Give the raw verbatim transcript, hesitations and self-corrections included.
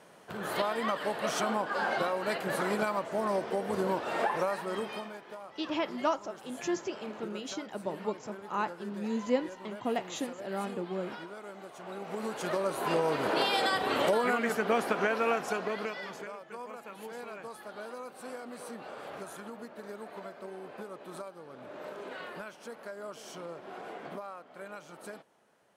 U stvarima pokušamo da u nekim sredinama ponovo pobudimo razvoj rukometa. It had lots of interesting information about works of art in museums and collections around the world. Imali ste dosta gledalaca, dobra atmosfera, dosta gledalaca i ja mislim da su ljubitelji rukometa u Pirotu zadovoljni. Nas čeka još dva trenažna centra.